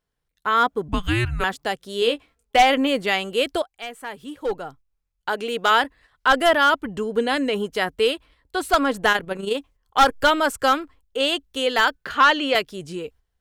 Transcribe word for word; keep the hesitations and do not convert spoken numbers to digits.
आप बगैर नाश्ता किए तैरने जाएंगे तो ऐसा ही होगा। अगली बार अगर आप डूबना नहीं चाहते तो समझदार बनिए और कम से कम एक केला खा लिया कीजिए।